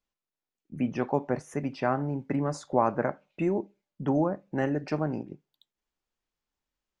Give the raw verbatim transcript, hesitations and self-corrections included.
Vi giocò per sedici anni in prima squadra più due nelle giovanili.